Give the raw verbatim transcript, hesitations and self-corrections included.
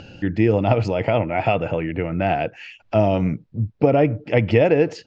your deal. And I was like, I don't know how the hell you're doing that. Um, but I, I get it.